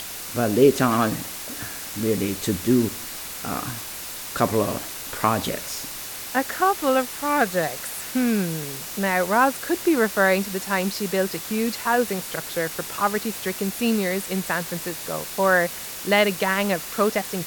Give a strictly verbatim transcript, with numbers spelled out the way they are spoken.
But later on, really to do a uh, couple of projects. A couple of projects. Hmm. Now, Roz could be referring to the time she built a huge housing structure for poverty-stricken seniors in San Francisco, or led a gang of protesting